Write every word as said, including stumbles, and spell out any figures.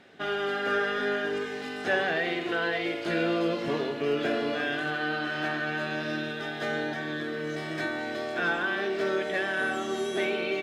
Day night to blue